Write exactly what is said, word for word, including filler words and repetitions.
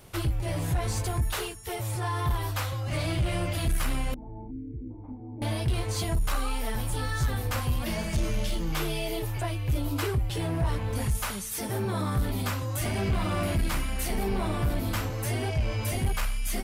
Keep it fresh, don't keep it fly. Then you get to better get your weight up, get your weight up. If you can get it right, then you can rock this to the morning, to the morning, to the morning, to the, to the